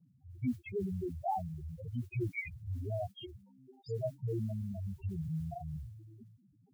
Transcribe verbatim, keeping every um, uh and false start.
featuring the value of education and logic, so that they may maintain knowledge.